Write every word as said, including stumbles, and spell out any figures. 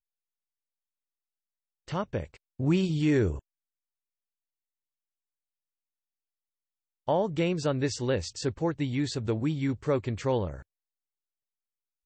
Wii U. All games on this list support the use of the Wii U Pro controller.